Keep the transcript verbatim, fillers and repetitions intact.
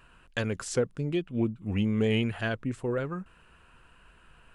and accepting it would remain happy forever?